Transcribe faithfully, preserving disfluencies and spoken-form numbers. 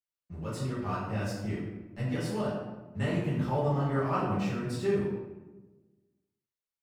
what's in your podcast queue. And guess what? Now you can call them on your auto insurance too.